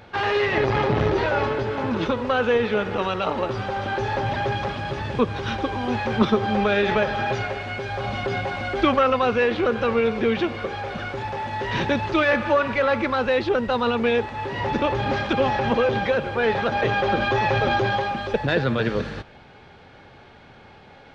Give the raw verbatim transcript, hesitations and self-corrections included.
माझा यशवंत मला हवा. महेश भाई, तुम्हाला माझा यशवंत मिळून देऊ शकतो. तू एक फोन केला की माझा यशवंत मला मिळेल. तू तू फोन कर महेश भाई. नाही संभाजी भाऊ,